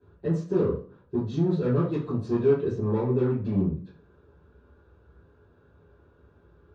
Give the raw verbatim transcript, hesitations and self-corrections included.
And still, the Jews are not yet considered as among the redeemed.